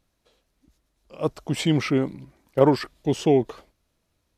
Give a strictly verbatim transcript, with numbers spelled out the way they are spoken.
откусивши хороший кусок